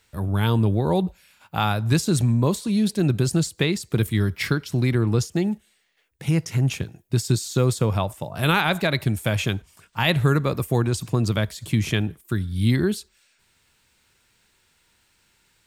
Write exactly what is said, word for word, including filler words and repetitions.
around the world. Uh, this is mostly used in the business space, but if you're a church leader listening, pay attention. This is so, so helpful. And I, I've got a confession. I had heard about the four disciplines of execution for years.